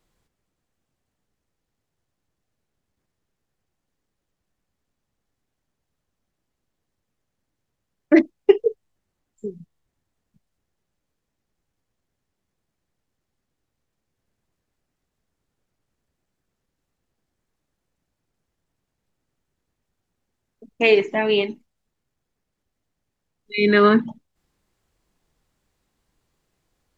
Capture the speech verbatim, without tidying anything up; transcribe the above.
Sí. Ok, está bien. Bueno,